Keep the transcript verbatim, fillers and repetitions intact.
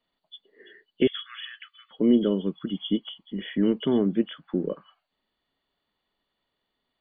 Étranger à tout compromis d'ordre politique, il fut longtemps en butte au pouvoir.